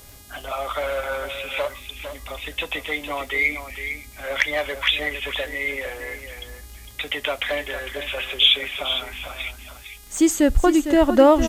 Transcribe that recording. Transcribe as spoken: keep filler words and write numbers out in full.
Alors, euh, c'est ça. L'année passée, tout était inondé. Euh, rien n'avait poussé. Cette année, euh, tout est en train de, de s'assécher sans, sans... Si ce producteur d'orge